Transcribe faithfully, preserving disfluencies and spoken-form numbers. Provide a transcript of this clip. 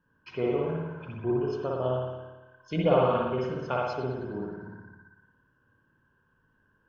Stellung im Bundesverband sind aber an dessen Satzung gebunden.